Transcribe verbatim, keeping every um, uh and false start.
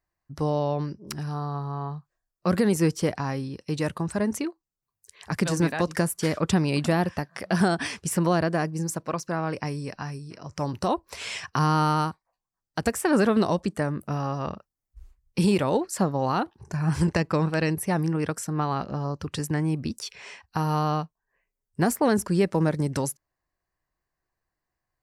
bo uh, organizujete aj há er konferenciu. A keďže sme v podcaste Očami há er, tak uh, by som bola rada, ak by sme sa porozprávali aj, aj o tomto. A, a tak sa vás rovno opýtam. Uh, Hero sa volá tá, tá konferencia. Minulý rok som mala uh, tú česť na nej byť. Uh, na Slovensku je pomerne dosť